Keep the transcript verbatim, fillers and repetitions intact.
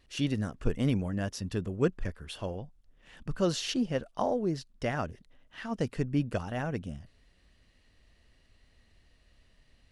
She did not put any more nuts into the woodpecker's hole, because she had always doubted how they could be got out again.